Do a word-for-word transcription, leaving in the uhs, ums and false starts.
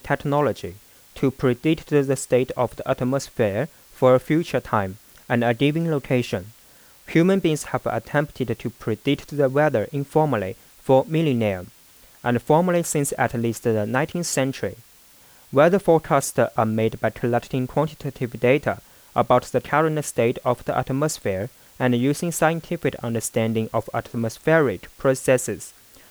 technology to predict the state of the atmosphere for a future time and a given location. Human beings have attempted to predict the weather informally for millennia, and formally since at least the nineteenth century. Weather forecasts are made by collecting quantitative data about the current state of the atmosphere and using scientific understanding of atmospheric processes